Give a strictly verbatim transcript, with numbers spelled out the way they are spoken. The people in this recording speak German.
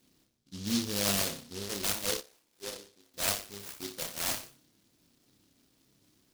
wie Herr wäre lange, der ist die Klasse, steht da.